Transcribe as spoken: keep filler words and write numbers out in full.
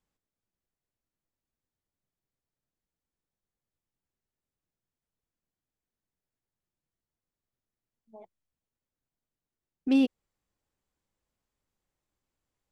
Mi-